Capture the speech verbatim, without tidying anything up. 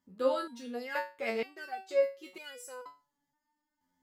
दोन जुलयाक कॅलेंडराचेर कितें आसा?